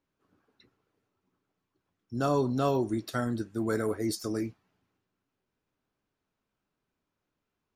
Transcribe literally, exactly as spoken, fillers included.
"No, no," returned the widow hastily.